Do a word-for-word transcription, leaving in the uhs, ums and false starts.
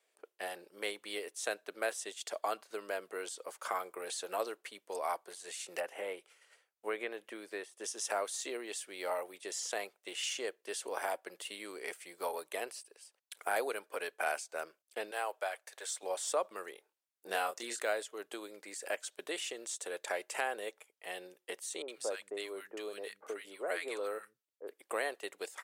and maybe it sent the message to other members of Congress and other people opposition that, hey, we're going to do this. This is how serious we are. We just sank this ship. This will happen to you if you go against this. I wouldn't put it past them. And now back to this lost submarine. Now, these guys were doing these expeditions to the Titanic, and it seems but like they, they were doing, doing it pretty regular. regular. Granted, with